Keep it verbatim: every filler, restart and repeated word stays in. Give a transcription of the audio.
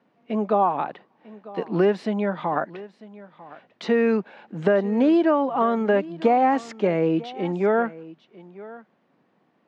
in God that lives in your heart to the needle on the gas gauge in your